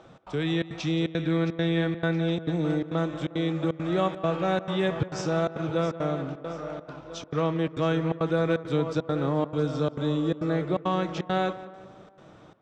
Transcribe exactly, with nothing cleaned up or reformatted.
تو یکی دونه منی، من تو این دنیا فقط یه پسر دارم. چرا میخوای مادر تو تنها بذاری؟ یه نگاه کرد